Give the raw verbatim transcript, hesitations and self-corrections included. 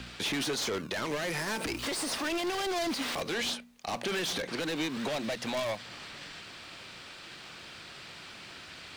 Massachusetts are downright happy. This is spring in New England. Others, optimistic. It's going to be gone by tomorrow.